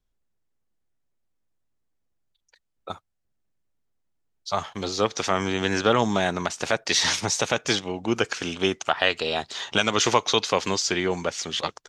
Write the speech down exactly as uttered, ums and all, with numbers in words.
صح. صح بالظبط، فبالنسبه لهم يعني ما استفدتش ما استفدتش بوجودك في البيت في حاجه يعني، لان انا بشوفك صدفه في نص اليوم بس مش اكتر.